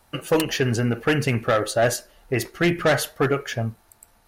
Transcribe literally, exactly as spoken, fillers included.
functions in the printing process is prepress production.